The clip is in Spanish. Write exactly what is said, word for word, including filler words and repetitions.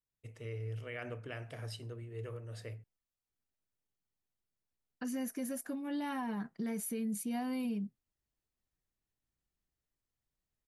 este, regando plantas, haciendo viveros, no sé. O sea, es que esa es como la, la esencia de,